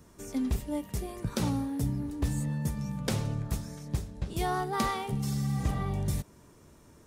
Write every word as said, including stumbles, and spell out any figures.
inflicting harms. You're like